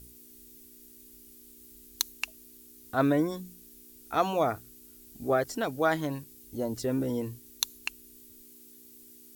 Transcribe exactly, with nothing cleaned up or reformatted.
Amanyi, Amwa, Boatina Boahen, Yantramanyin.